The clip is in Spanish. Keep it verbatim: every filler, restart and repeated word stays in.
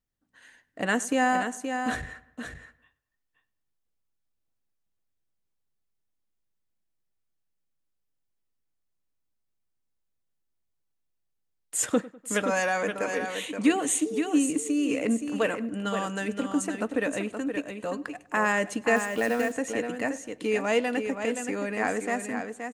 En En Asia, Asia, soy soy verdaderamente horrible. verdaderamente horrible. Yo Yo sí, sí, sí, en- sí, bueno, en- no, bueno, no he visto los no, no he conciertos, visto los pero he visto conciertos, en pero he visto en TikTok TikTok a chicas a claramente chicas claramente asiáticas que asiáticas bailan que estas bailan estas canciones, a veces canciones, a hacen veces